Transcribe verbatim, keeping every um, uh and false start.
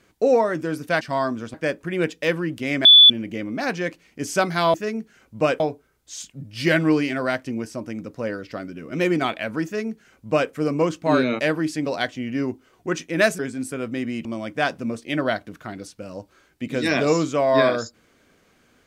Or there's the fact charms or something that pretty much every game in a game of Magic is somehow thing, but generally interacting with something the player is trying to do. And maybe not everything, but for the most part, yeah. every single action you do, which in essence is, instead of maybe something like that, the most interactive kind of spell, because yes. those are... Yes.